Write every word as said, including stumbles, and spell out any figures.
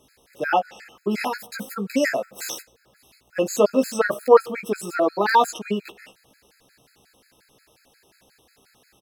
that we have to forgive. And so this is our fourth week. This is our last week